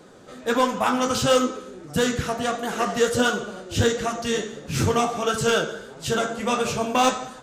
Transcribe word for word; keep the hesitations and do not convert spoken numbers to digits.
এবং বাংলাদেশের যেই খাতে আপনি হাত দিয়েছেন সেই খাতটি সোনা ফলেছে, সেটা কিভাবে সম্ভব?